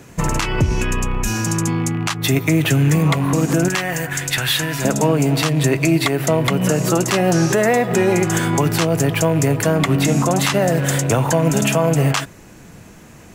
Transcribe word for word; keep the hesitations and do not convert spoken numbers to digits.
记忆中你模糊的脸，消失在我眼前，这一切仿佛在昨天 Baby， 我坐在窗边看不见光线，摇晃的窗帘。